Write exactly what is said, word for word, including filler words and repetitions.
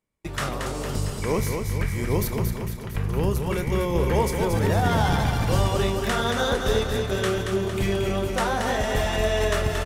रोज ये रोज कौन रोज बोले तो रोज हो गया। बोरिंग खाना देख कर तू क्यों रोता है।